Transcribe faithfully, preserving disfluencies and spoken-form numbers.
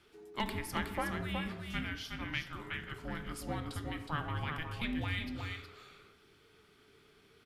Okay, so I finally finished the Maker Maker coin. This one took me forever, like it came late.